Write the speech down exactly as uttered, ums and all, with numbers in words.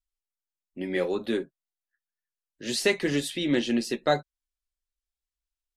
Numéro deux. Je sais que je suis, mais je ne sais pas